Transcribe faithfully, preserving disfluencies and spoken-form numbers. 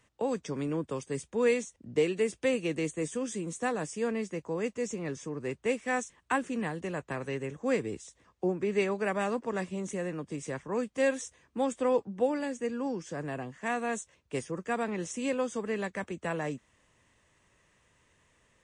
ocho minutos después del despegue desde sus instalaciones de cohetes en el sur de Texas al final de la tarde del jueves. Un video grabado por la agencia de noticias Reuters mostró bolas de luz anaranjadas que surcaban el cielo sobre la capital haitiana.